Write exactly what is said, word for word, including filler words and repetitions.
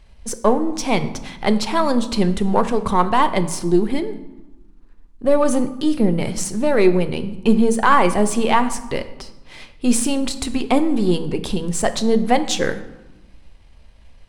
his own tent and challenged him to mortal combat and slew him? There was an eagerness, very winning, in his eyes as he asked it. He seemed to be envying the king such an adventure.